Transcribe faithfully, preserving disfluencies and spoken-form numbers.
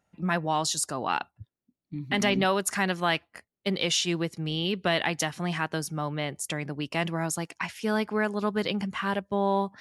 my walls just go up. Mm-hmm. And I know it's kind of like an issue with me, but I definitely had those moments during the weekend where I was like, I feel like we're a little bit incompatible.